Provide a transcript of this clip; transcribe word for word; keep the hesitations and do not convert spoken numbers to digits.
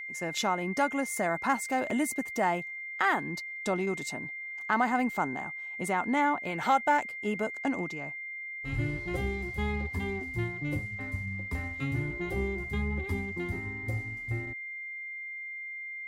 of Charlene Douglas, Sarah Pascoe, Elizabeth Day and Dolly Alderton. Am I Having Fun Now? Is out now in hardback, ebook and audio.